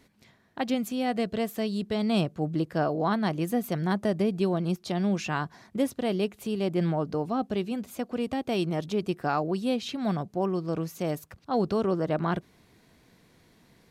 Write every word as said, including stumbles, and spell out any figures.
Agenția de presă I P N publică o analiză semnată de Dionis Cenușa despre lecțiile din Moldova privind securitatea energetică a U E și monopolul rusesc. Autorul remarcă